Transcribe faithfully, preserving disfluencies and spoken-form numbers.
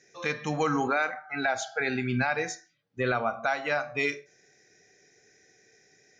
tuvo lugar en las preliminares de la batalla de